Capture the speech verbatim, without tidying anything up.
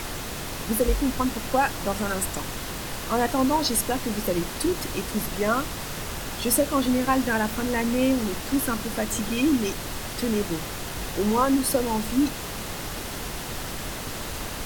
Vous allez comprendre pourquoi dans un instant. En attendant, j'espère que vous allez toutes et tous bien. Je sais qu'en général, vers la fin de l'année, on est tous un peu fatigués, mais tenez bon. Au moins, nous sommes en vie.